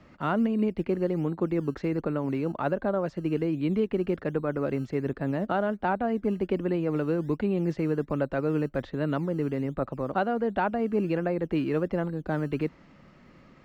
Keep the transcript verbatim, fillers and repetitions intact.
ஆன்லைன்லேயே டிக்கெட்களை முன்கூட்டியே புக் செய்து கொள்ள முடியும். அதற்கான வசதிகளை இந்திய கிரிக்கெட் கட்டுப்பாட்டு வாரியம் செய்திருக்காங்க. ஆனால் டாடா ஐபிஎல் டிக்கெட் விலை எவ்வளவு, புக்கிங் எங்கு செய்வது போன்ற தகவல்களை பற்றி தான் நம்ம இந்த வீடியோலையும் பார்க்க போறோம். அதாவது டாடா ஐபிஎல் இரண்டாயிரத்தி இருபத்தி நான்குக்கான டிக்கெட்